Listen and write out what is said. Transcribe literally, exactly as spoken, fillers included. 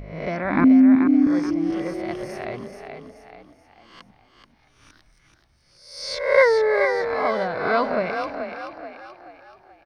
better after listening to this episode. Hold up, real quick.